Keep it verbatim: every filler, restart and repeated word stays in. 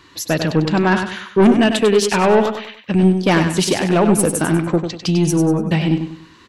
es weiter runter macht und natürlich auch ähm, ja, sich die Glaubenssätze anguckt, die so dahin